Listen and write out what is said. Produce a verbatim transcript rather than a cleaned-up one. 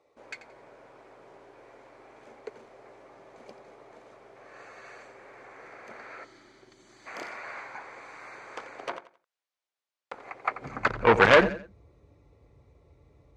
Overhead.